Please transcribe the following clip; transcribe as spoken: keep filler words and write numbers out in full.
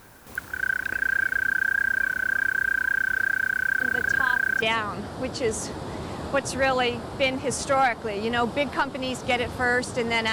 The top down, which is what's really been historically. You know, big companies get it first and then